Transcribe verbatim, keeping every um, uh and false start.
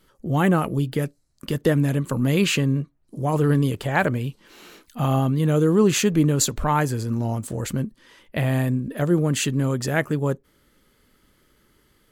why not we get get them that information while they're in the academy? Um, you know, there really should be no surprises in law enforcement, and everyone should know exactly what